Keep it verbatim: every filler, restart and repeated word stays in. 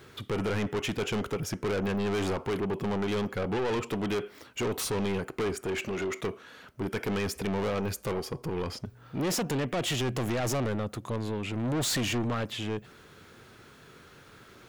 super drahým počítačom, ktoré si poriadne nevieš zapojiť, lebo to má milión káblov, ale už to bude, že od Sony, jak PlayStationu, že už to bude také mainstreamové a nestalo sa to vlastne. Mne sa to nepáči, že je to viazané na tú konzolu, že musíš ju mať, že